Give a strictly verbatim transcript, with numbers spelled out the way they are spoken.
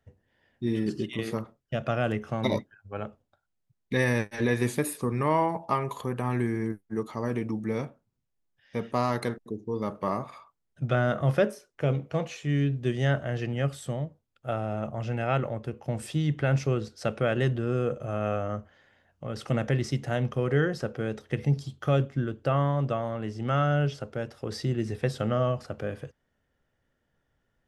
tout ce et, qui et tout est, ça. qui apparaît à l'écran. Donc, Euh, voilà. Les, les effets sonores entrent dans le, le travail de doubleur. C'est pas quelque chose à part. Ben, en fait, comme quand tu deviens ingénieur son, euh, en général, on te confie plein de choses. Ça peut aller de euh, euh, ce qu'on appelle ici time coder. Ça peut être quelqu'un qui code le temps dans les images. Ça peut être aussi les effets sonores. Ça peut être